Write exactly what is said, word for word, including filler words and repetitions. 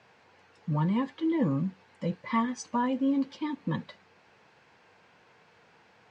One afternoon they passed by the encampment.